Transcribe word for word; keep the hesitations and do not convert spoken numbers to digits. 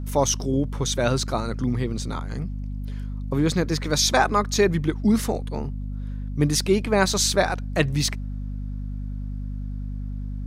for at skrue på sværhedsgraden af Gloomhaven-scenarier, ikke? Og vi var sådan her, det skal være svært nok til, at vi bliver udfordret, men det skal ikke være så svært, at vi skal